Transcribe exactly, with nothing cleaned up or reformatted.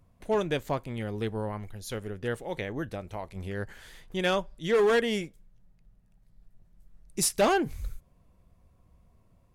important that fucking you're a liberal, I'm a conservative. Therefore, okay, we're done talking here. You know, you're already, it's done.